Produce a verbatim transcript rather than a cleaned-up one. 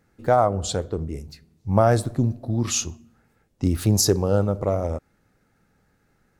a um certo ambiente, mais do que um curso de fim de semana para